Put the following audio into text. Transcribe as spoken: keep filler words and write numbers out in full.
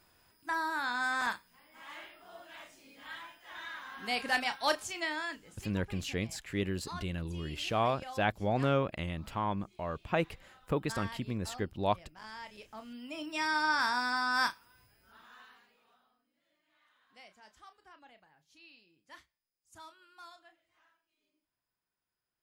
Within their constraints, creators Dana Lurie Shaw, Zach Walno, and Tom R. Pike focused on keeping the script locked.